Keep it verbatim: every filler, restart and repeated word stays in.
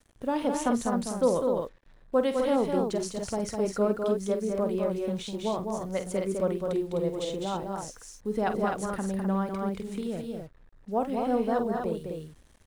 But I have sometimes thought, what if hell be just a place where God gives everybody everything she wants and lets everybody do whatever she likes, without once coming nigh to interfere? What a hell that would be!